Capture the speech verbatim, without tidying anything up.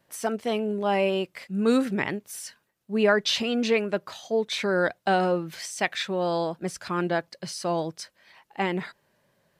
something like movements, we are changing the culture of sexual misconduct, assault, and